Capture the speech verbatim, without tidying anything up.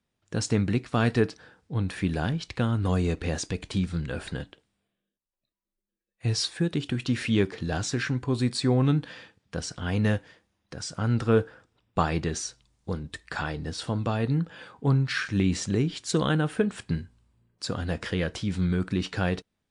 das den Blick weitet und vielleicht gar neue Perspektiven öffnet. Es führt dich durch die vier klassischen Positionen, das eine, das andere, beides und keines von beiden, und schließlich zu einer fünften, zu einer kreativen Möglichkeit,